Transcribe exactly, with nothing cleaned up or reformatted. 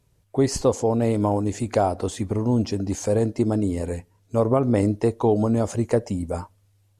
Questo fonema unificato si pronuncia in differenti maniere, normalmente come una fricativa.